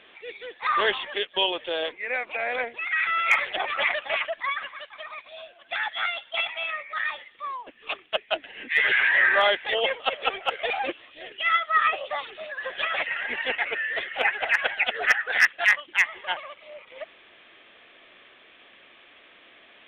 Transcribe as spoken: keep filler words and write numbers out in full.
There's your pit bull attack. Get up, Tyler. Rifle.